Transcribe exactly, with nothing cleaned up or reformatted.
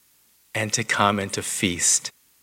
and to come and to feast